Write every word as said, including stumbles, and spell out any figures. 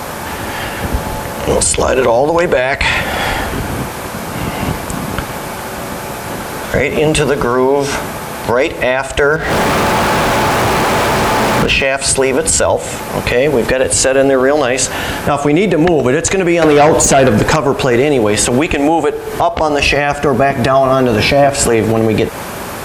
We'll slide it all the way back, right into the groove, right after the shaft sleeve itself. Okay, we've got it set in there real nice. Now if we need to move it, it's going to be on the outside of the cover plate anyway, so we can move it up on the shaft or back down onto the shaft sleeve when we get